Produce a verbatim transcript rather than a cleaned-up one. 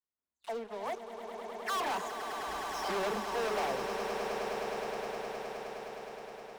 Ei fod arall. Sir Golau.